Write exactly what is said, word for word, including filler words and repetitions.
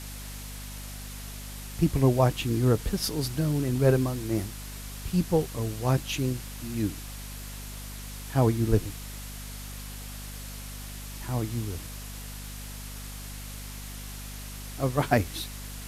People are watching. Your epistles known and read among men. People are watching you. How are you living? How are you living? Arise.